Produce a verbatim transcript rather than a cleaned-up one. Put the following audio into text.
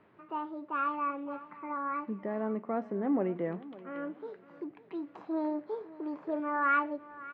That he died on the cross. He died on the cross, and then what did he do? Um, he became, he became alive